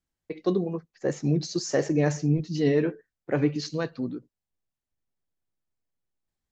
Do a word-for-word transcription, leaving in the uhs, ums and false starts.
que todo mundo fizesse muito sucesso e ganhasse muito dinheiro para ver que isso não é tudo.